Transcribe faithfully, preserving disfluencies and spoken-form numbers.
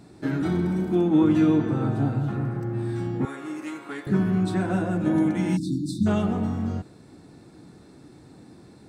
如果我有办法，我一定会更加努力坚强。